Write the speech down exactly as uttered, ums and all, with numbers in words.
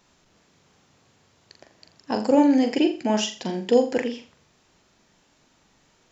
огромный гриб может он добрый